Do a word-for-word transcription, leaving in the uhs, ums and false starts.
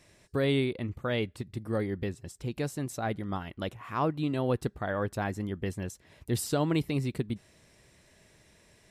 Pray and pray to, to grow your business. Take us inside your mind. Like, how do you know what to prioritize in your business? There's so many things you could be